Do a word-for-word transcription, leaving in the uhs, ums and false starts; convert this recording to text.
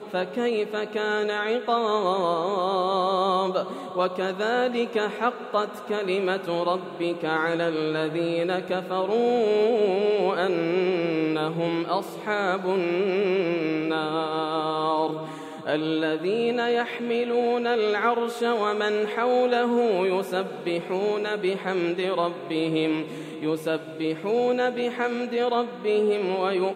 فكيف كان عقاب وكذلك حقت كلمة ربك على الذين كفروا أنهم أصحاب النار الذين يحملون العرش ومن حوله يسبحون بحمد ربهم يسبحون بحمد ربهم ويؤمنون